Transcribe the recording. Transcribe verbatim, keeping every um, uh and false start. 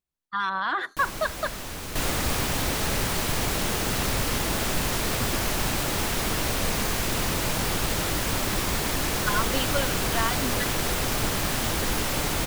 हाँ। हाँ, बिल्कुल राजमा